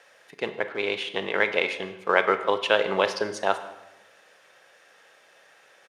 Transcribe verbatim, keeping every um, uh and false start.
Significant recreation and irrigation for agriculture in western South